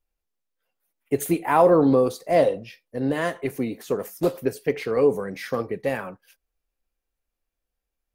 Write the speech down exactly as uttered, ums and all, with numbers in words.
It's the outermost edge. And that, if we sort of flipped this picture over and shrunk it down,